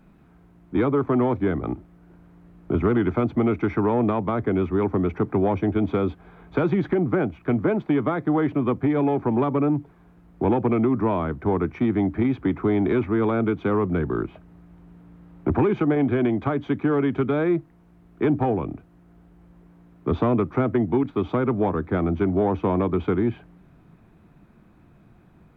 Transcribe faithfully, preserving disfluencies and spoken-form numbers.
the other for North Yemen. Israeli Defense Minister Sharon, now back in Israel from his trip to Washington, says, says he's convinced, convinced the evacuation of the P L O from Lebanon will open a new drive toward achieving peace between Israel and its Arab neighbors. The police are maintaining tight security today in Poland. The sound of tramping boots, the sight of water cannons in Warsaw and other cities.